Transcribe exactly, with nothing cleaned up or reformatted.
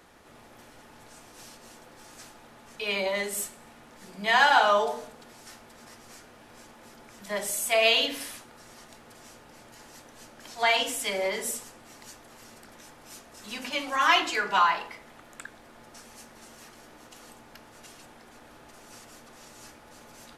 is know the safe places you can ride your bike.